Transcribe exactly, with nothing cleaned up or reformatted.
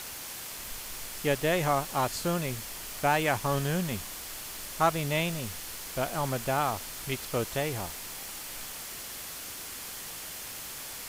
Yadeha asuni vaya honuni, havineni va elmadah mitzvoteha.